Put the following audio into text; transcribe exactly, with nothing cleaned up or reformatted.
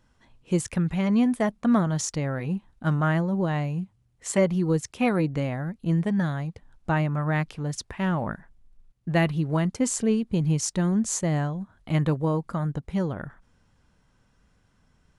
His companions at the monastery, a mile away, said he was carried there in the night by a miraculous power, that he went to sleep in his stone cell and awoke on the pillar.